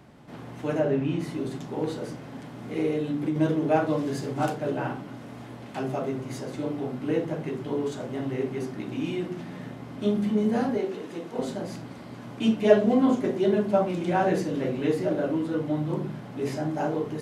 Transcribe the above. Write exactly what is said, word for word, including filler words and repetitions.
fuera de vicios y cosas, el primer lugar donde se marca la alfabetización completa, que todos sabían leer y escribir, infinidad de, de cosas, y que algunos que tienen familiares en la iglesia, a la luz del mundo, les han dado testimonio.